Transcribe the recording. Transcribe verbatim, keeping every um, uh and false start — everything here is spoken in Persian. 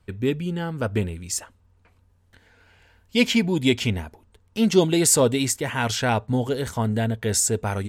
ببینم و بنویسم. یکی بود یکی نبود. این جمله ساده است که هر شب موقع خواندن قصه برای